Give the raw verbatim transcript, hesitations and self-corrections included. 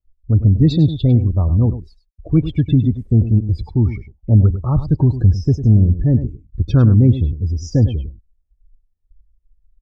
When conditions change without notice, quick strategic thinking is crucial, and with obstacles consistently impending, determination is essential.